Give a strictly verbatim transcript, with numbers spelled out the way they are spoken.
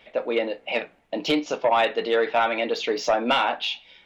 that we have intensified the dairy farming industry so much